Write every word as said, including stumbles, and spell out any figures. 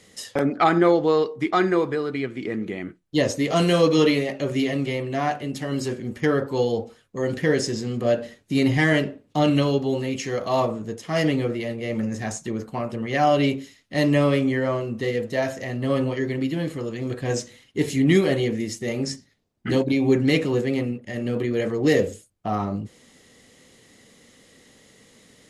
An unknowable, the unknowability of the end game. Yes, the unknowability of the end game, not in terms of empirical or empiricism, but the inherent unknowable nature of the timing of the end game. And this has to do with quantum reality and knowing your own day of death and knowing what you're going to be doing for a living. Because if you knew any of these things, mm-hmm. nobody would make a living and, and nobody would ever live. Um,